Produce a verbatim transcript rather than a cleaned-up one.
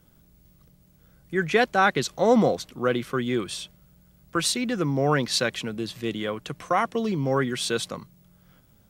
Your jet dock is almost ready for use. Proceed to the mooring section of this video to properly moor your system.